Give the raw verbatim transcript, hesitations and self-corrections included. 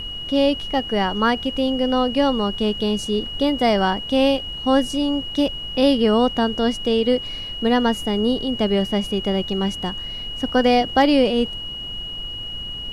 経営企画やマーケティングの業務を経験し、現在は経営法人営業を担当している村松さんにインタビューをさせていただきました。そこでバリュー